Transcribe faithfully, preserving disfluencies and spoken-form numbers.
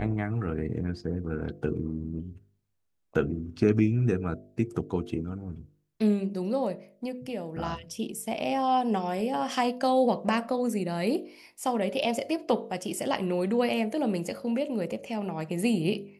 ngắn ngắn rồi em sẽ gọi là tự tự chế biến để mà tiếp tục câu chuyện đó luôn. Ừ, đúng rồi, như kiểu là À, chị sẽ ờ, nói ờ, hai câu hoặc ba câu gì đấy, sau đấy thì em sẽ tiếp tục và chị sẽ lại nối đuôi em, tức là mình sẽ không biết người tiếp theo nói cái gì ấy.